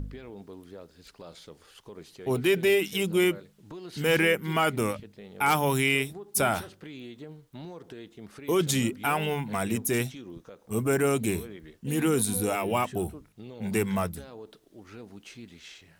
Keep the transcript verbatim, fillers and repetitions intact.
ụdịdị igwe mere mmadụ ahụghị taa. O ji anwụ malite, obere oge mmiri ozuzo awakpo ndị mmadụ.